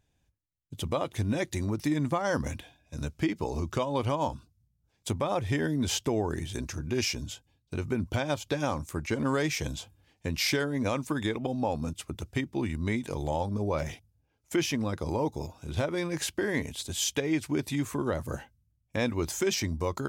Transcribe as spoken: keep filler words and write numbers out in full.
It's about connecting with the environment and the people who call it home. It's about hearing the stories and traditions that have been passed down for generations and sharing unforgettable moments with the people you meet along the way. Fishing like a local is having an experience that stays with you forever. And with Fishing Booker,